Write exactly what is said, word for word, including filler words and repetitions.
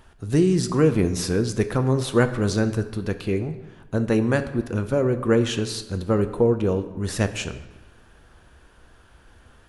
These grievances the commons represented to the king, and they met with a very gracious and very cordial reception.